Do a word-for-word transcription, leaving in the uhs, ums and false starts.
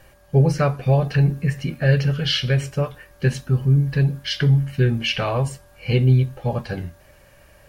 Rosa Porten ist die ältere Schwester des berühmten Stummfilmstars Henny Porten.